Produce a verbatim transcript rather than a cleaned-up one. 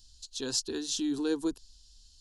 just as you live with